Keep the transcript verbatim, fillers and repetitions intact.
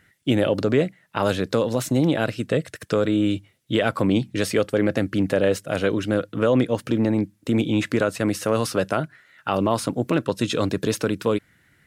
iné obdobie, ale že to vlastne nie je architekt, ktorý je ako my, že si otvoríme ten Pinterest a že už sme veľmi ovplyvnení tými inšpiráciami z celého sveta, ale mal som úplne pocit, že on tie priestory tvorí